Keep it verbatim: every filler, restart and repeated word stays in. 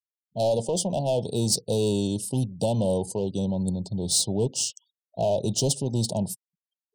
Uh, the first one I have is a free demo for a game on the Nintendo Switch. Uh, it just released on